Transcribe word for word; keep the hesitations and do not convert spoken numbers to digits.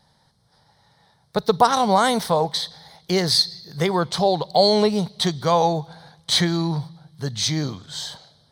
But the bottom line, folks, is they were told only to go to the Jews.